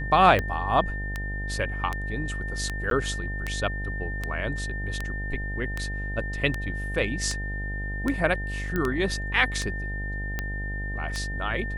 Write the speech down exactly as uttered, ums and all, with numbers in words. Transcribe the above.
"Bye, Bob," said Hopkins with a scarcely perceptible glance at Mister Pickwick's attentive face. "We had a curious accident. Last night